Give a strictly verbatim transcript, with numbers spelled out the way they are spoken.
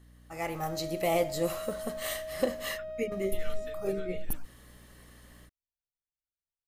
magari mangi di peggio. Quindi, quindi